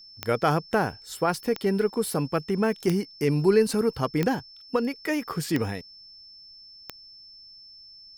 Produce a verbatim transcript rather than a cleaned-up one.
गत हप्ता स्वास्थ्य केन्द्रको सम्पत्तिमा केही एम्बुलेन्सहरू थपिँदा म निकै खुसी भएँ।